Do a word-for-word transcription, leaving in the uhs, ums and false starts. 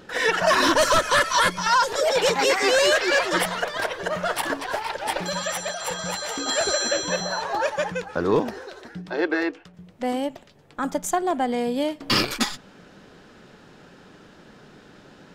الو؟ ايه بيب؟ بيب عم تتسلى بلاية؟